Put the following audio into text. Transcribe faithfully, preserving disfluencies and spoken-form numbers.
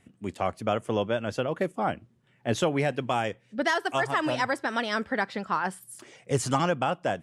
We talked about it for a little bit, and I said, okay, fine. And so we had to buy. But that was the first time we ever spent money on production costs. It's not about that.